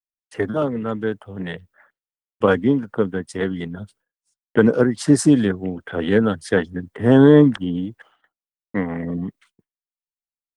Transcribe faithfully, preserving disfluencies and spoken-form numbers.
제가 남배 돈에 바긴 그거가 제비나 저는 어르치실이고 다 예나 시작은 대행기 음